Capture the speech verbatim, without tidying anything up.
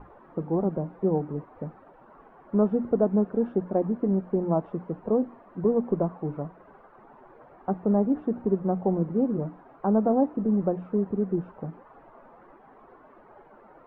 города и области. Но жить под одной крышей с родительницей и младшей сестрой было куда хуже. Остановившись перед знакомой дверью, она дала себе небольшую передышку.